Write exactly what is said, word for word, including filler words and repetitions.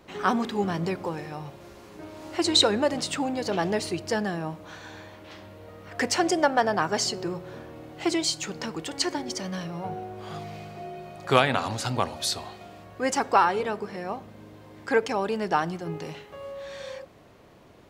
아무 도움 안 될 거예요. 혜준 씨 얼마든지 좋은 여자 만날 수 있잖아요. 그 천진난만한 아가씨도 혜준 씨 좋다고 쫓아다니잖아요. 그 아이는 아무 상관없어. 왜 자꾸 아이라고 해요? 그렇게 어린애도 아니던데.